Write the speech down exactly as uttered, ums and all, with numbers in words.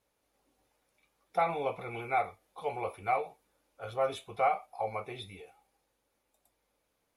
Tant la preliminar com la final es va disputar el mateix dia.